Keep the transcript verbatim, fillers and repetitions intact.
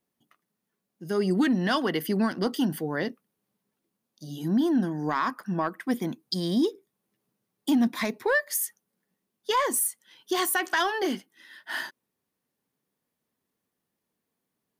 Though you wouldn't know it if you weren't looking for it. You mean the rock marked with an E? In the pipeworks? Yes, yes, I found it.